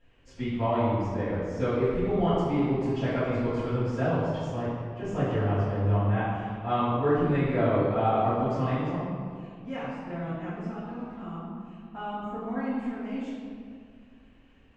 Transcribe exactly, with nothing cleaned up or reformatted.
speak volumes there. So if people want to be able to check out these books for themselves, just like just like your husband on that, um, where can they go? Uh, are books on Amazon? Yes, they're on amazon dot com. Um, for more information,